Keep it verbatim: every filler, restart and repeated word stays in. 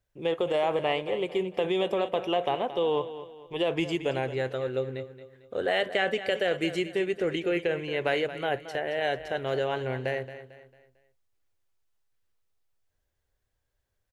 मेरे को दया बनाएंगे, लेकिन तभी मैं थोड़ा पतला था ना, तो मुझे अभिजीत बना दिया था उन लोग ने। बोला यार क्या दिक्कत है, अभिजीत में भी थोड़ी कोई कमी है भाई, अपना अच्छा है, अच्छा नौजवान लौंडा है।